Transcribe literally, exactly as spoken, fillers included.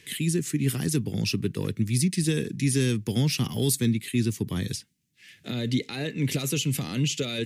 Krise für die Reisebranche bedeuten? Wie sieht diese, diese Branche aus, wenn die Krise vorbei ist? Die alten klassischen Veranstalter